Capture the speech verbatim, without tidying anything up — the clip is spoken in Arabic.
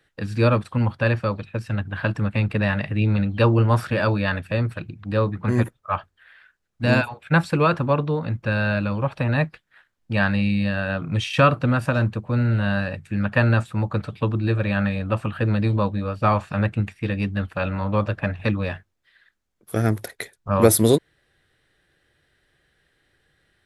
الزيارة بتكون مختلفة، وبتحس إنك دخلت مكان كده يعني قديم من الجو المصري قوي يعني، فاهم؟ فالجو بيكون حلو مم. بصراحة. ده مم. وفي نفس الوقت برضو انت لو رحت هناك يعني آه، مش شرط مثلا تكون آه، في المكان نفسه، ممكن تطلبوا دليفري يعني. ضافوا الخدمة دي وبقوا بيوزعوا في أماكن كتيرة جدا، فالموضوع ده كان حلو يعني. فهمتك، اه. بس ما